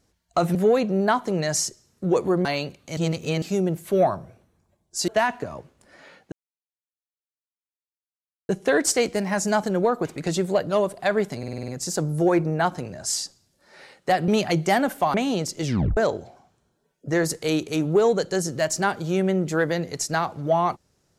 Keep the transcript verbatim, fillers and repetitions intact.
Of void nothingness, what remains in, in human form. So that go. The third state then has nothing to work with because you've let go of everything. It's just a void nothingness. That me identify means is your will. There's a, a will that does that's not human driven. It's not want.